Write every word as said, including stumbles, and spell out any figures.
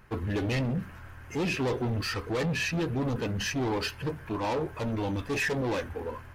L'aïllament és la conseqüència d'una tensió estructural en la mateixa molècula.